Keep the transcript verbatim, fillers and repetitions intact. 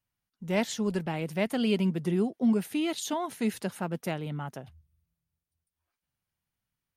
Dêr soe der by it wetterliedingbedriuw ûngefear sân fyftich foar betelje moatte.